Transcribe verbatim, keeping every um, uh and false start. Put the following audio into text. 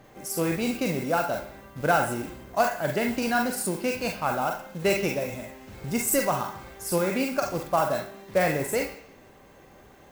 soybean के निर्यातक Brazil और अर्जेंटीना में सूखे के हालात देखे गए हैं, जिससे वहां सोयाबीन का उत्पादन पहले से